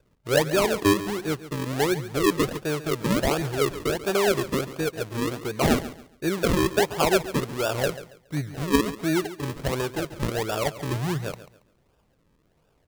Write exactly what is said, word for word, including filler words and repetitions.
वैज्ञानिकों की एक टीम ने दो दशकों से दौरान हुए सैकड़ों रिसर्च के अध्ययन के बाद इन दावों को खारिज कर दिया है कि जीन फूड इंसानों को खाने लायक नहीं है।